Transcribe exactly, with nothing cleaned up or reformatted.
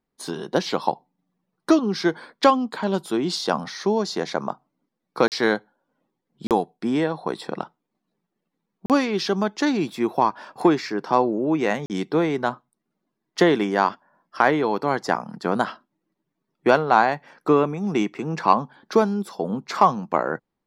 子的时候，更是张开了嘴想说些什么，可是又憋回去了。为什么这句话会使他无言以对呢？这里呀，还有段讲究呢。原来葛明礼平常专从唱本